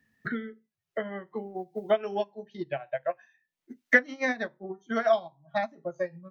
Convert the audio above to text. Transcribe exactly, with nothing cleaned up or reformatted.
คือเออกูกูก็รู้ว่ากูผิดอะแต่ก็ก็นี่ไงเดี๋ยวกูช่วยออก ห้าสิบเปอร์เซ็นต์